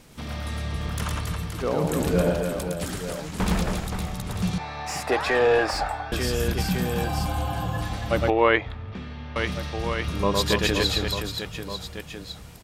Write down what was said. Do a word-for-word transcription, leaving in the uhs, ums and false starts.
Don't do that. Don't do that. Stitches. Stitches. Stitches. My boy. My boy. Love stitches. Stitches. Stitches. Love stitches.